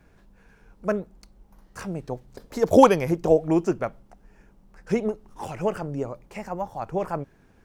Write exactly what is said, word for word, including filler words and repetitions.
มันทำไมโจ๊กพี่จะพูดยังไงให้โจ๊กรู้สึกแบบเฮ้ยมึงขอโทษคำเดียวแค่คำว่าขอโทษคำ